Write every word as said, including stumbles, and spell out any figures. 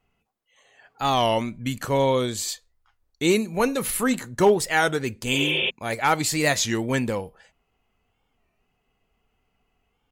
Um, because in when the freak goes out of the game, like obviously that's your window.